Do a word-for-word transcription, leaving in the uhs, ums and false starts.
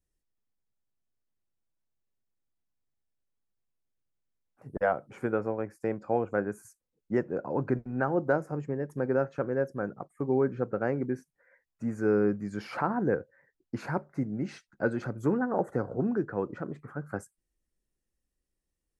Ja, ich finde das auch extrem traurig, weil das ist jetzt, auch genau das habe ich mir letztes Mal gedacht. Ich habe mir letztes Mal einen Apfel geholt, ich habe da reingebissen. Diese, diese Schale, ich habe die nicht, also ich habe so lange auf der rumgekaut. Ich habe mich gefragt, was